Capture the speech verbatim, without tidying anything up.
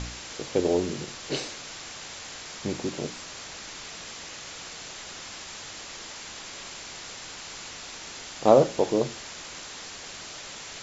Ça serait drôle, mais bon. Écoutons. Ah ouais, pourquoi?